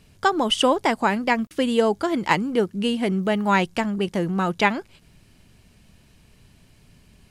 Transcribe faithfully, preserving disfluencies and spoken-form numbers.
Có một số tài khoản đăng video có hình ảnh được ghi hình bên ngoài căn biệt thự màu trắng.